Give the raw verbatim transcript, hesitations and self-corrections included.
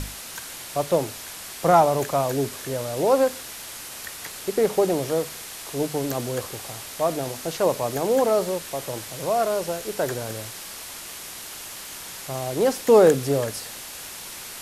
Потом правая рука луп, левая ловит. И переходим уже к лупу на обоих руках. По одному. Сначала по одному разу, потом по два раза и так далее. Не стоит делать